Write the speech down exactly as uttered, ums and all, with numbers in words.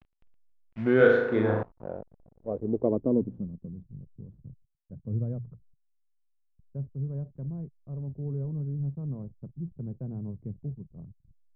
Myöskin. Varsin mukava aloituksena todistunut tuossa. Tästä on hyvä jatkaa. Tästä on hyvä jatkaa. Mä arvon kuulija unohdin ihan sanoa, että mistä me tänään oikein puhutaan.